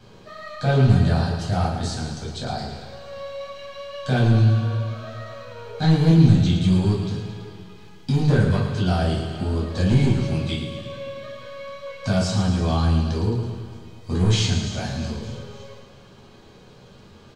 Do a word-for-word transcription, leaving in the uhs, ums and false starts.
कर्म याथ्याभिसंग प्रचाय कर्म ऐं इल्म जी जोत ईंदड़ वक्त लाइ उहो दलील हूंदी त असांजो आईंदो रोशन रहंदो।